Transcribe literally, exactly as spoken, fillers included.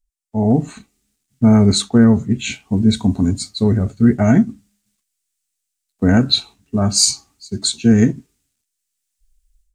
of uh, the square of each of these components. So we have three i squared plus six j